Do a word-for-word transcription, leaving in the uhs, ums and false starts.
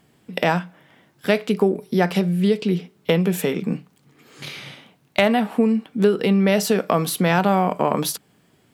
er rigtig god. Jeg kan virkelig anbefale den. Anna, hun ved en masse om smerter og om